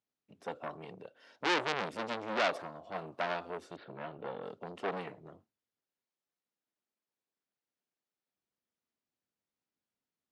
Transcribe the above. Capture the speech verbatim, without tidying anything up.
这方面的。如果说你是进去药厂的话，你大概会是什么样的工作内容呢？